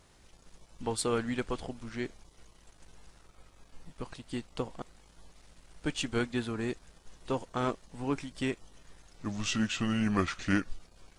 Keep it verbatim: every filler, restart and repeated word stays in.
Bon, ça va, lui il a pas trop bougé. On peut recliquer Tor un. Petit bug, désolé. Tor un, vous recliquez. Et vous sélectionnez l'image clé.